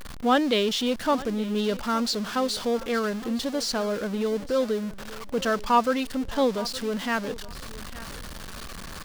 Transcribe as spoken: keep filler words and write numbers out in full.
One day she accompanied me upon some household errand into the cellar of the old building, which our poverty compelled us to inhabit.